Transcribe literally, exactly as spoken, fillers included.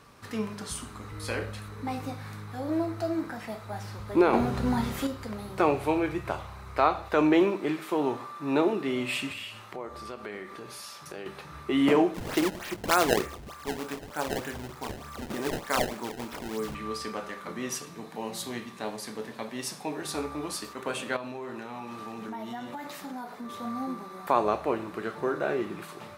Tem muito açúcar, certo? Mas eu não tomo café com açúcar, não. Eu não tomo refri também. Então, vamos evitar, tá? Também ele falou, não deixe portas abertas, certo? E eu tenho que ficar alerta. Eu vou ter que ficar alerta no quarto. Porque não é caso igual com de você bater a cabeça, eu posso evitar você bater a cabeça conversando com você. Eu posso chegar, amor, não, não vamos dormir. Mas não pode falar com o sonâmbulo? Falar pode, não pode acordar ele, ele falou.